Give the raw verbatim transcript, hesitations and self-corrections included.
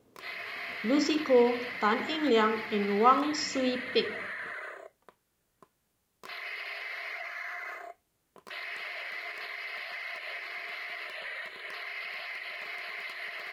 Lucy Koh, Tan Eng Liang, and Wang Sui Pick.